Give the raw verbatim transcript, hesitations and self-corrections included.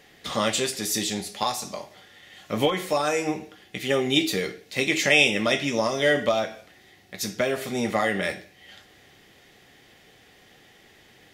conscious decisions possible. Avoid flying if you don't need to. Take a train. It might be longer, but it's better for the environment.